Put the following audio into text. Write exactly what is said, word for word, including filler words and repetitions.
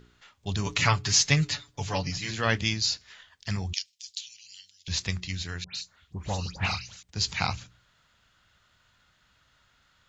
We'll do a count distinct over all these user I Ds, and we'll get the total number of distinct users who follow the path, this path.